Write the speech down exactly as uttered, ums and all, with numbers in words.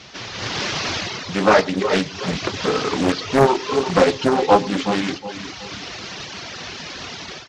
dividing eight uh, with two by two, obviously